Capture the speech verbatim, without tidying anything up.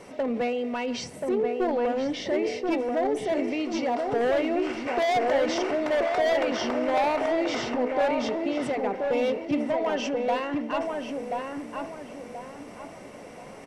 Também mais também cinco mais lanchas cinco que vão lanchas servir de apoio, todas com motores novos, motores de quinze H P, que vão ajudar a